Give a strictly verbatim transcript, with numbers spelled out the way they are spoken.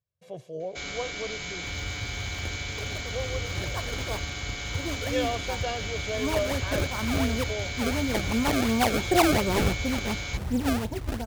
For what would it be? What would it be? You know, sometimes you'll say, well, I'm grateful.